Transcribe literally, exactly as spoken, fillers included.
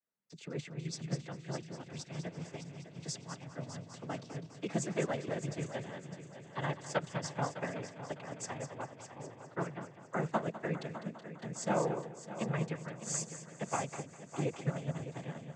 situation where you sometimes don't feel like you understand everything, and you just want everyone to like you because of the way you live and you live. And I've sometimes felt very like outside of what growing up, or I felt like very different. And so, in my difference, if I could be a chameleon,